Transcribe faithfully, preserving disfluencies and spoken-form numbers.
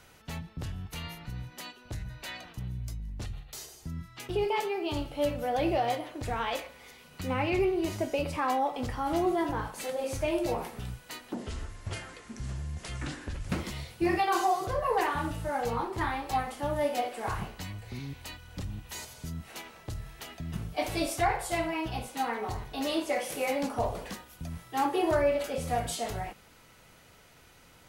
You got your guinea pig really good, dried. Now you're going to use the big towel and cuddle them up so they stay warm. You're going to hold them around for a long time or until they get dry. If they start shivering, it's normal. It means they're scared and cold. Don't be worried if they start shivering.